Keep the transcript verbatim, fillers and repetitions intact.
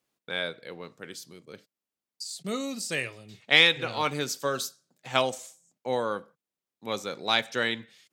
That it went pretty smoothly. Smooth sailing. And yeah. on his first health or was it life drain,